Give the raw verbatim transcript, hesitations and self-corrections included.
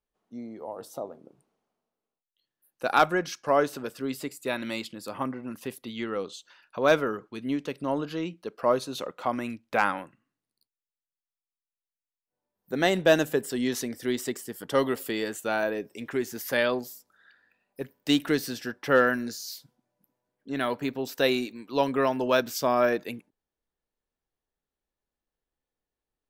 you are selling them. The average price of a three sixty animation is one hundred fifty euros. However, with new technology, the prices are coming down. The main benefits of using three sixty photography is that it increases sales, it decreases returns, you know, people stay longer on the website, and